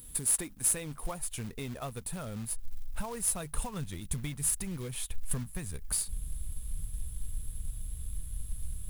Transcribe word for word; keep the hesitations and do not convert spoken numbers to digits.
To state the same question in other terms, how is psychology to be distinguished from physics?